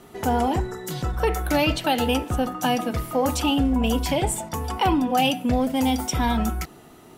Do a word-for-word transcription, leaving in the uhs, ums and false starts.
Well, it could grow to a length of over fourteen metres and weighed more than a tonne.